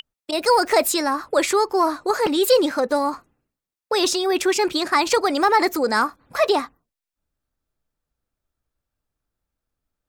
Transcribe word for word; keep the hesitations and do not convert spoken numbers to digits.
别跟我客气了，我说过我很理解你河东，我也是因为出身贫寒受过你妈妈的阻挠。快点！